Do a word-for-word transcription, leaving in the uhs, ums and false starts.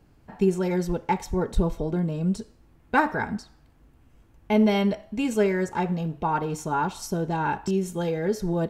these layers would export to a folder named background. And then these layers I've named body slash so that these layers would